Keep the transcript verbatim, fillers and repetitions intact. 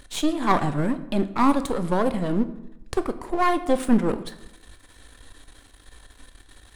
She, however, in order to avoid him, took a quite different route.